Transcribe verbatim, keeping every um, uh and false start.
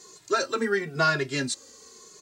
Let, let me read nine again.